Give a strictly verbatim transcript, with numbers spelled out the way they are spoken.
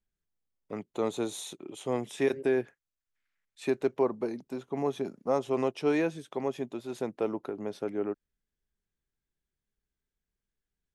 Entonces son siete, siete por veinte es como, cien- no, son ocho días y es como ciento sesenta lucas me salió. Lo...